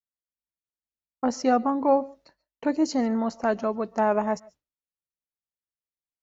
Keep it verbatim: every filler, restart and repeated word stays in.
آسیابان گفت تو که چنین مستجابالدعوه هستی